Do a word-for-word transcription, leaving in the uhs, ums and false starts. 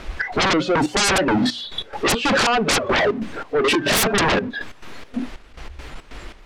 What are some qualities? What's your conduct like? What's your temperament?